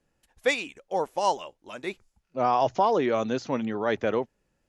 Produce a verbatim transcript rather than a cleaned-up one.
Feed or follow, Lundy? Uh, I'll follow you on this one, and you're right. That